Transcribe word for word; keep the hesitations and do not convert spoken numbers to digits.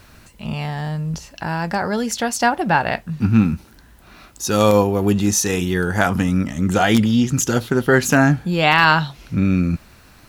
and I uh, got really stressed out about it. Mm-hmm. So what would you say, you're having anxiety and stuff for the first time? Yeah. Mm.